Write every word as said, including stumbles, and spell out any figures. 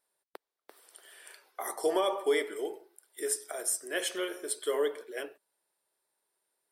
Acoma Pueblo ist als National Historic Landmark